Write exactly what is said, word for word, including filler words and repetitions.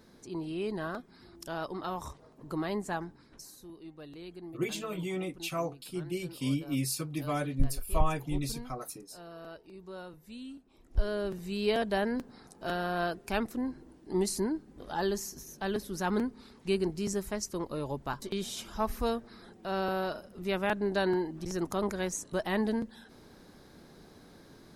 in Jena, uh, um auch gemeinsam zu überlegen. Regional unit Chalkidiki is subdivided into five municipalities. Uh, über wie uh, wir dann uh, kämpfen müssen, alles, alles zusammen gegen diese Festung Europa. Ich hoffe, uh, wir werden dann diesen Kongress beenden.